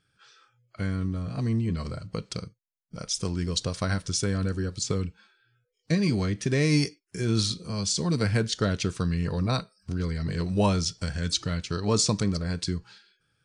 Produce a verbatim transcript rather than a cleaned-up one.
And, uh, I mean, you know that, but uh, that's the legal stuff I have to say on every episode. Anyway, today is uh, sort of a head scratcher for me, or not really. I mean, it was a head scratcher. It was something that I had to